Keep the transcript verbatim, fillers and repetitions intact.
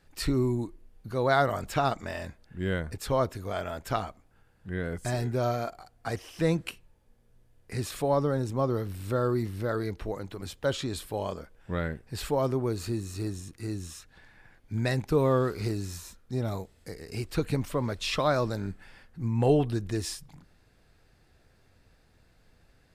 to go out on top, man. Yeah. It's hard to go out on top. Yeah. And uh, I think his father and his mother are very, very important to him, especially his father. Right. His father was his his his mentor. His you know he took him from a child and molded this